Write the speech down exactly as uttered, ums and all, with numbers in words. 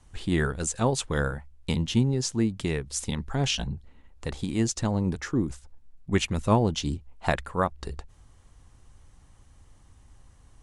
Here as elsewhere, ingeniously gives the impression that he is telling the truth, which mythology had corrupted.